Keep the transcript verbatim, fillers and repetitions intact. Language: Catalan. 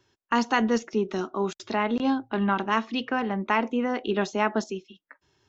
Ha estat descrita a Austràlia, el nord d'Àfrica, l'Antàrtida i l'Oceà Pacífic.